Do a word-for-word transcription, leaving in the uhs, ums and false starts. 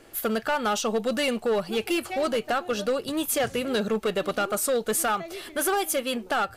представника нашого будинку, який входить також до ініціативної групи депутата Солтиса. Називається він так